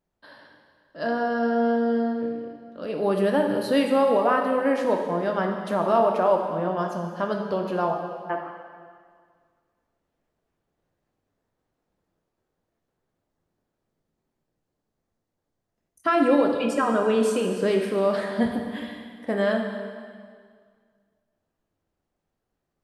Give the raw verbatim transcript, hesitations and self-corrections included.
嗯，我我觉得，所以说我爸就是认识我朋友嘛，你找不到我找我朋友嘛，总他们都知道我在干嘛。他有我对象的微信，所以说可能